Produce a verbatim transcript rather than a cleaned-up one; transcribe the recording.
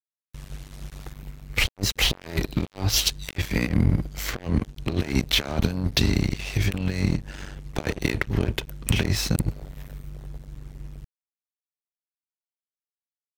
Please play Last Evening from Lee Jordan D. Heavenly by Edward Leeson.